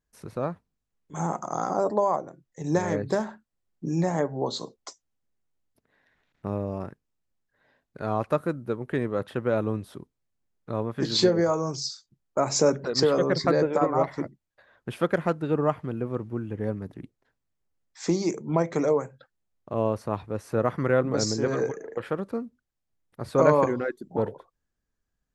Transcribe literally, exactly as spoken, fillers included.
صح. ما الله اعلم اللاعب ماشي. ده لاعب وسط. اه، اعتقد ممكن يبقى تشابي الونسو. اه، مفيش تشافي غيره. الونسو. احسنت، مش تشافي فاكر الونسو اللي حد هي غيره بتاع راح. نابولي. مش فاكر حد غيره راح من ليفربول لريال مدريد. في مايكل اوين. اه صح، بس راح من ريال من بس ليفربول مباشرة. بس هو لعب في اه اليونايتد برضه.